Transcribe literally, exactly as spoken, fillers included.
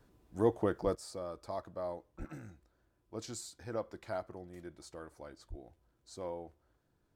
Real quick, let's uh, talk about, let's just hit up the capital needed to start a flight school. So